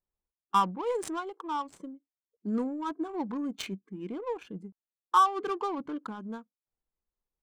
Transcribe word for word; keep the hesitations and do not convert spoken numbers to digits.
Обоих звали Клаусами, но у одного было четыре лошади, а у другого только одна.